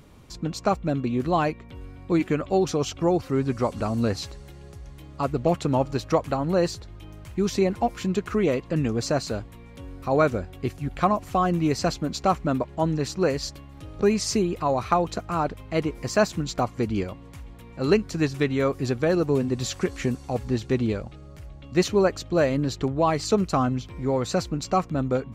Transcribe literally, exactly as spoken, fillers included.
staff member you'd like, or you can also scroll through the drop-down list. At the bottom of this drop-down list, you'll see an option to create a new assessor. However, if you cannot find the assessment staff member on this list, please see our How to Add Edit Assessment Staff video. A link to this video is available in the description of this video. This will explain as to why sometimes your assessment staff member